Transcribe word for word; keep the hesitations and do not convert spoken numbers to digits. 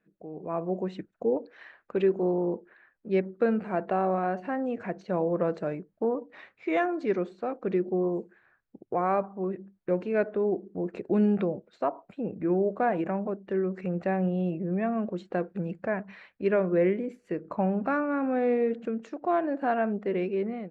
와보고 싶고, 그리고 예쁜 바다와 산이 같이 어우러져 있고 휴양지로서, 그리고 와, 뭐, 여기가 또 뭐 이렇게 운동, 서핑, 요가 이런 것들로 굉장히 유명한 곳이다 보니까 이런 웰니스, 건강함을 좀 추구하는 사람들에게는